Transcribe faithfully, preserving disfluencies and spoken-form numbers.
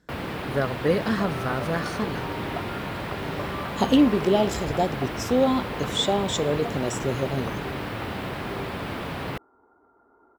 והרבה אהבה והכלה. האם בגלל חרדת ביצוע אפשר שלא להיכנס להיריון?